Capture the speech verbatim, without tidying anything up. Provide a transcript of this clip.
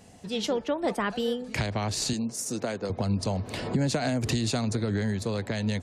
受中的嘉宾开发新世代的观众，因为像 N F T 像这个元宇宙的概念，